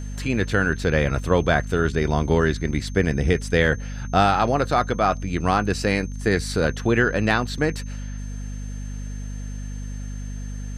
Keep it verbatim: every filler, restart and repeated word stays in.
Tina Turner today on a Throwback Thursday. Longoria is going to be spinning the hits there. Uh, I want to talk about the Ron DeSantis uh, Twitter announcement.